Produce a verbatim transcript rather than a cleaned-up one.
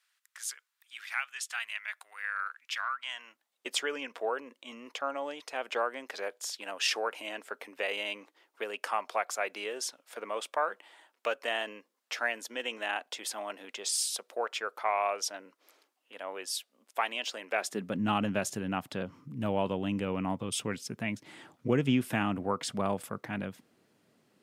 because you have this dynamic where jargon, it's really important internally to have jargon because it's, you know, shorthand for conveying really complex ideas for the most part, but then transmitting that to someone who just supports your cause and, you know, is financially invested but not invested enough to know all the lingo and all those sorts of things. What have you found works well for kind of